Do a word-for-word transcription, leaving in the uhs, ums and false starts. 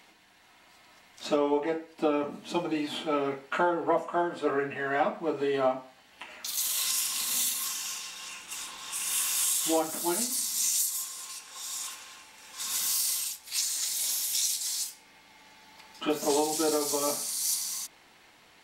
So we'll get uh, some of these uh, curve, rough curves that are in here out with the uh, one twenty. Just a little bit of uh,